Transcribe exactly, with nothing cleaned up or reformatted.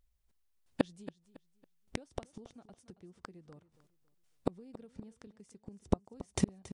«Жди». Пес послушно отступил в коридор. Выиграв несколько секунд спокойствия,